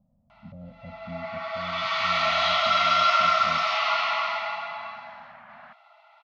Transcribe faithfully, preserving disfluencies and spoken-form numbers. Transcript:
but I think